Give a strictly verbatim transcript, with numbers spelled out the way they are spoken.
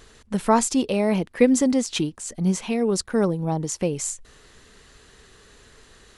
The frosty air had crimsoned his cheeks, and his hair was curling round his face.